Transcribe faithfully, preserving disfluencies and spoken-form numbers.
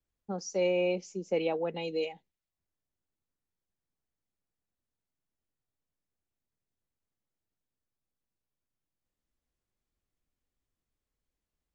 No sé si sería buena idea.